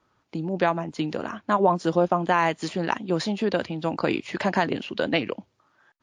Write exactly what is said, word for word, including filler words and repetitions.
离目标蛮近的啦。那网址会放在资讯栏，有兴趣的听众可以去看看脸书的内容。